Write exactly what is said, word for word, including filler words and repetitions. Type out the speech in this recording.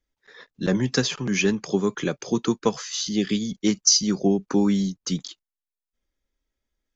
La mutation du gène provoque la protoporphyrie érythropoïétique.